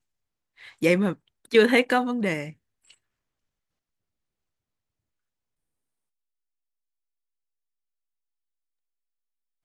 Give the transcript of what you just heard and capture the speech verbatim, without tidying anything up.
Vậy mà chưa thấy có vấn đề.